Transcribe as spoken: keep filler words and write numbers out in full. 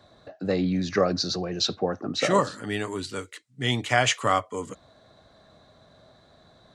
they use drugs as a way to support themselves. Sure. I mean, it was the main cash crop of